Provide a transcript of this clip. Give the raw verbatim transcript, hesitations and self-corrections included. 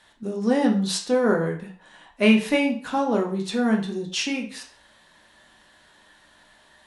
The limbs stirred. A faint color returned to the cheeks.